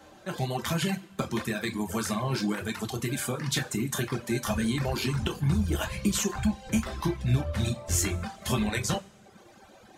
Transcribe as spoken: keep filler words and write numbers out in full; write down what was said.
Pendant le trajet, papotez avec vos voisins, jouez avec votre téléphone, chatter, tricoter, travailler, manger, dormir et surtout économiser. Prenons l'exemple